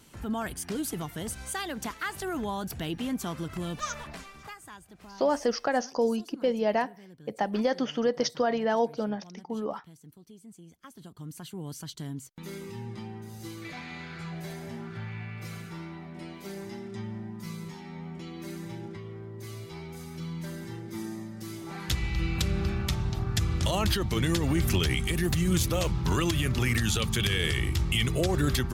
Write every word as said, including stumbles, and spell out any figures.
For more exclusive offers, sign up to Asda Rewards Baby and Toddler Club. Zoaz euskarazko Wikipediara eta bilatu zure testuari dagokion artikulua. Entrepreneur Weekly interviews the brilliant leaders of today in order to